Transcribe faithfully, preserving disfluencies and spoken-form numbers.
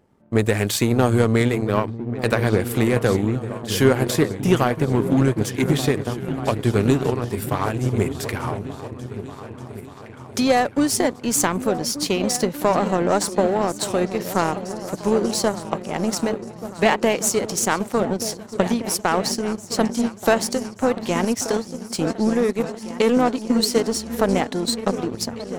Men da han senere hører meldingen om, at der kan være flere derude, søger han selv direkte mod ulykkens epicenter og dykker ned under det farlige menneskehav. De er udsat i samfundets tjeneste for at holde os borgere trygge fra forbrydelser og gerningsmænd. Hver dag ser de samfundets og livets bagside som de første på et gerningssted til en ulykke, eller når de udsættes for nærdødsoplevelser.